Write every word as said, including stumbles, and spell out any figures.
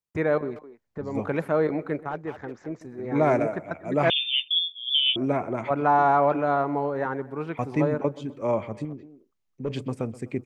كتير قوي، تبقى بالظبط. مكلفة قوي، ممكن تعدي الخمسين سيز- يعني لا ممكن تعدي لا لا مية. لا لا ولا ولا مو يعني بروجكت حاطين صغير. بادجت اه حاطين بادجت مثلا سكه